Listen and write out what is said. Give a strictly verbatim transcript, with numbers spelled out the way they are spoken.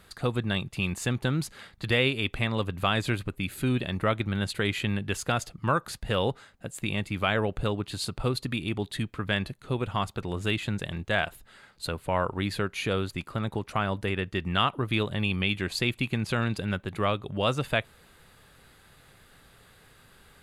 COVID nineteen symptoms. Today, a panel of advisors with the Food and Drug Administration discussed Merck's pill. That's the antiviral pill, which is supposed to be able to prevent COVID hospitalizations and death. So far, research shows the clinical trial data did not reveal any major safety concerns and that the drug was effective.